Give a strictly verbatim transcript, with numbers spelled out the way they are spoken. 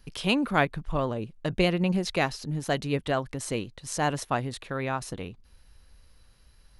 "The king!" cried Cropole, abandoning his guest and his idea of delicacy to satisfy his curiosity.